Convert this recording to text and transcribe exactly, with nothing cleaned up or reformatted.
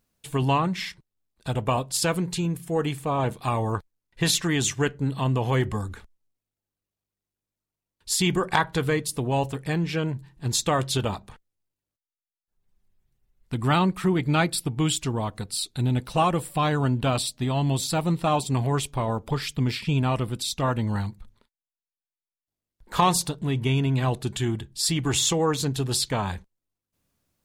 For lunch, at about seventeen forty-five hour, history is written on the Heuberg. Sieber activates the Walther engine and starts it up. The ground crew ignites the booster rockets, and in a cloud of fire and dust, the almost seven thousand horsepower push the machine out of its starting ramp. Constantly gaining altitude, Sieber soars into the sky.